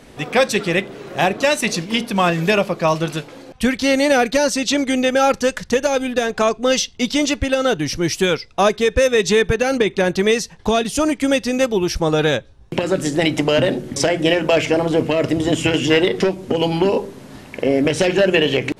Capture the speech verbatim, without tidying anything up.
Dikkat çekerek erken seçim ihtimalini de rafa kaldırdı. Türkiye'nin erken seçim gündemi artık tedavülden kalkmış, ikinci plana düşmüştür. A K P ve C H P'den beklentimiz koalisyon hükümetinde buluşmaları. Pazartesiden itibaren Sayın Genel Başkanımız ve partimizin sözcüleri çok olumlu e, mesajlar verecek.